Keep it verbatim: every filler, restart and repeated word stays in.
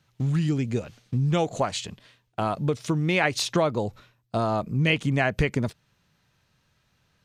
really good, no question. Uh, but for me, I struggle uh, making that pick in the